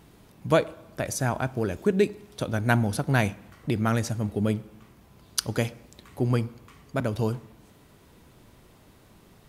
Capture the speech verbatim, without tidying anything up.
Vậy tại sao Apple lại quyết định chọn ra năm màu sắc này để mang lên sản phẩm của mình? Ok, cùng mình bắt đầu thôi.